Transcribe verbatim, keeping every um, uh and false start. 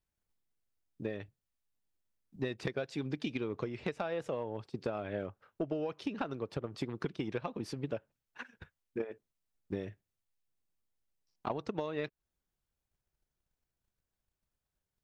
네. 네, 제가 지금 느끼기로 거의 회사에서 진짜 예, 오버워킹 하는 것처럼 지금 그렇게 일을 하고 있습니다. 네, 네. 아무튼 뭐, 예,